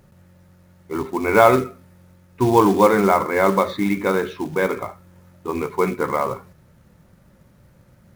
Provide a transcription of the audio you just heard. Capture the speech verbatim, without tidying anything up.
El funeral tuvo lugar en la Real Basílica de Superga, donde fue enterrada.